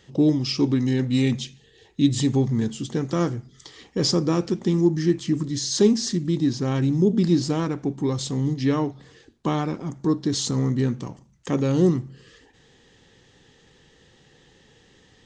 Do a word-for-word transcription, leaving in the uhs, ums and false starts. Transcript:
como sobre meio ambiente e desenvolvimento sustentável, essa data tem o objetivo de sensibilizar e mobilizar a população mundial para a proteção ambiental. Cada ano,